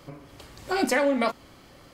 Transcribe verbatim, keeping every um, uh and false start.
نتعاون مع